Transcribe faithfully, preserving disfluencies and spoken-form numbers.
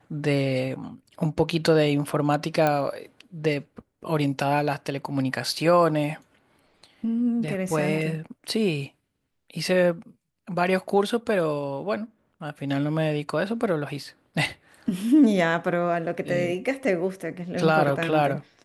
de un poquito de informática de, orientada a las telecomunicaciones. Mm, interesante. Después, sí, hice varios cursos, pero bueno, al final no me dedico a eso, pero los hice. Ya, pero a lo que te Sí, dedicas te gusta, que es lo claro, importante. claro.